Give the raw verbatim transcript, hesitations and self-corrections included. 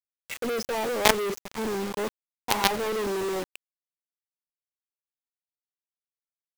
n'uzaba wabizi hano ngo ahaba ari umunebwe